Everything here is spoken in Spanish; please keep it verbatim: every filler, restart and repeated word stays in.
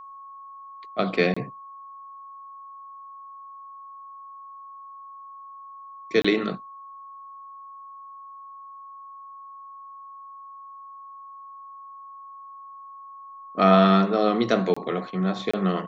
Ok, qué lindo. Ah, no, a mí tampoco, los gimnasios no.